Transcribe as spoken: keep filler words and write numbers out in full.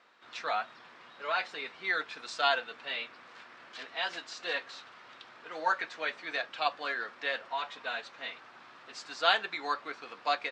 truck. It'll actually adhere to the side of the paint, and as it sticks, it'll work its way through that top layer of dead oxidized paint. It's designed to be worked with with a bucket